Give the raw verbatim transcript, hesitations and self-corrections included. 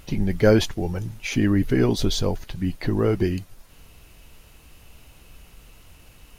Meeting the Ghost Woman, she reveals herself to be Kurobe.